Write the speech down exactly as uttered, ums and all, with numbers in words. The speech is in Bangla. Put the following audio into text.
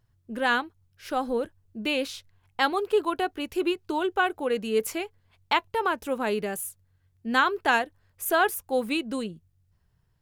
গ্রাম, শহর, দেশ, এমনকি গোটা পৃথিবী তোলপাড় করে দিয়েছে একটা মাত্র ভাইরাস, নাম তার সার্স কোভি দুই।